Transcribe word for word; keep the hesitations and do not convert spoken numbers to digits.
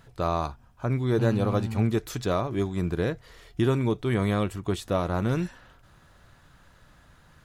한국에 대한 음. 여러 가지 경제 투자, 외국인들의 이런 것도 영향을 줄 것이다라는